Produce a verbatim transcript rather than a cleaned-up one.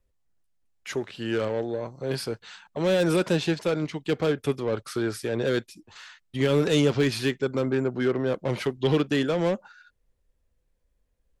Çok iyi ya valla. Neyse. Ama yani zaten şeftalinin çok yapay bir tadı var kısacası. Yani evet, dünyanın en yapay içeceklerinden birine bu yorum yapmam çok doğru değil ama